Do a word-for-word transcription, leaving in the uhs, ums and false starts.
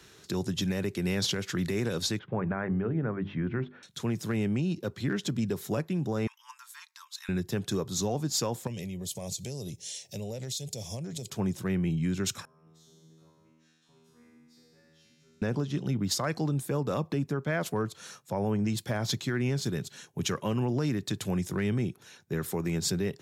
Still, the genetic and ancestry data of six point nine million of its users, twenty-three and me appears to be deflecting blame on the victims in an attempt to absolve itself from any responsibility. And a letter sent to hundreds of twenty-three and me users negligently recycled and failed to update their passwords following these past security incidents, which are unrelated to twenty-three and me. Therefore, the incident